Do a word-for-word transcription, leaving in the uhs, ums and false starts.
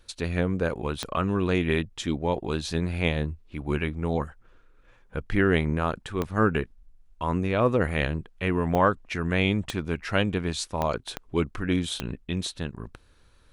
to him that was unrelated to what was in hand he would ignore, appearing not to have heard it. On the other hand, a remark germane to the trend of his thoughts would produce an instant reply.